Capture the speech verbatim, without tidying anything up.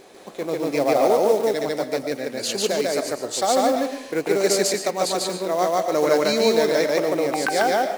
Porque no de un día para otro, queremos también tener Sura y ser responsables, pero creo que ese estamos haciendo un trabajo colaborativo, le agradezco a la universidad